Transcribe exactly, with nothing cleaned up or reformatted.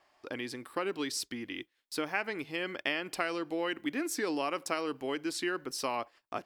and he's incredibly speedy. So having him and Tyler Boyd, we didn't see a lot of Tyler Boyd this year, but saw a